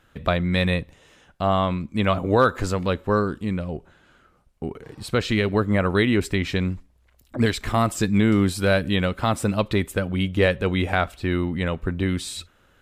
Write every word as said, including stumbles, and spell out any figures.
by minute, um, you know, at work. Cause I'm like, we're, you know, especially at working at a radio station, there's constant news that, you know, constant updates that we get that we have to, you know, produce